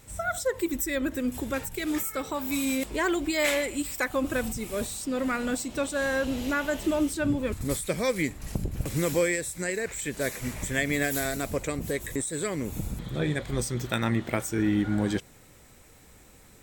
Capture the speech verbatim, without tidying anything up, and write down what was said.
Zawsze kibicujemy tym Kubackiemu, Stochowi. Ja lubię ich taką prawdziwość, normalność i to, że nawet mądrze mówią. No Stochowi, no bo jest najlepszy, tak przynajmniej na, na, na początek sezonu. No i na pewno są tytanami pracy i młodzież.